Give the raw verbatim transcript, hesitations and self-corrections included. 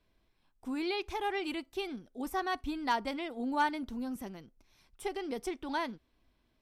구일일 테러를 일으킨 오사마 빈 라덴을 옹호하는 동영상은 최근 며칠 동안